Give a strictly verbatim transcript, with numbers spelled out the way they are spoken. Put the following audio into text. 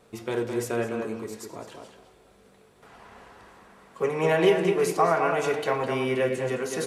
Spero di restare a lungo in questa squadra. Con i miei allievi di quest'anno noi cerchiamo di raggiungere lo stesso